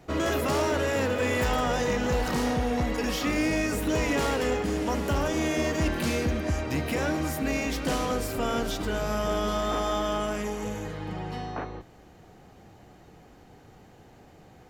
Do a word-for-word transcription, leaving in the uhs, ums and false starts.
נברר וילכו geschießt Jahre man deine Kind die kannst nicht alles verstehen